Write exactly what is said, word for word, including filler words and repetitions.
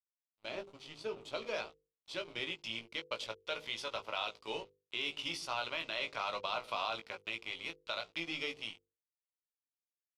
میں خوشی سے اچھل گیا جب میری ٹیم کے پچہتر فیصد افراد کو ایک ہی سال میں نئے کاروبار فعال کرنے کے لیے ترقی دی گئی تھی۔